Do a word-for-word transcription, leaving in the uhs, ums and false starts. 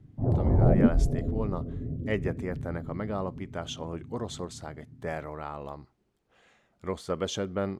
amivel jelezték volna, egyet értenek a megállapítással, hogy Oroszország egy terrorállam. Rosszabb esetben